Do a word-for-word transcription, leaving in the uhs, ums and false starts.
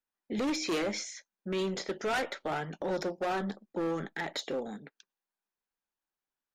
Lucius means the bright one or the one born at dawn.